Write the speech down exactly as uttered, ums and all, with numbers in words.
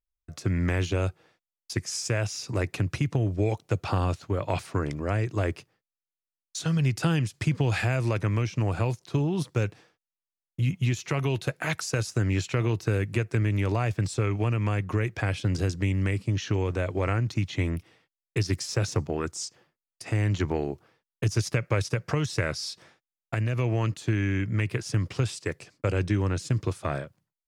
to measure success. Like, can people walk the path we're offering, right? Like, so many times people have like emotional health tools, but you, you struggle to access them. You struggle to get them in your life. And so one of my great passions has been making sure that what I'm teaching is accessible. It's tangible. It's a step-by-step process. I never want to make it simplistic, but I do want to simplify it.